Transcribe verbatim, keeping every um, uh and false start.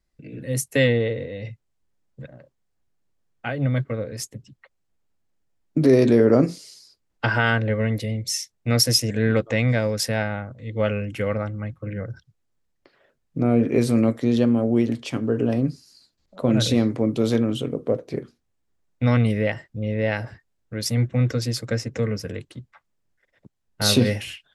Este, ay, no me acuerdo de este tipo. De LeBron. Ajá, LeBron James. No sé si lo tenga, o sea, igual Jordan, Michael Jordan. No, es uno que se llama Will Chamberlain con Órale. cien puntos en un solo partido. No, ni idea, ni idea. Pero cien puntos hizo casi todos los del equipo. A Sí. ver.